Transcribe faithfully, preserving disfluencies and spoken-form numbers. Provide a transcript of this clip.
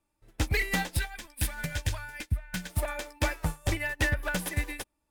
Me a travel far and wide, far and wide. Me a never see this.